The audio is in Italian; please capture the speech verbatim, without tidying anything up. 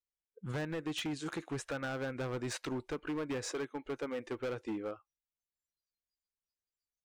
Venne deciso che questa nave andava distrutta prima di essere completamente operativa.